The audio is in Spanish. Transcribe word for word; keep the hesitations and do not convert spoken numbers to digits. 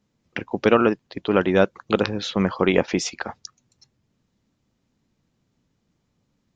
Recuperó la titularidad gracias a su mejoría física.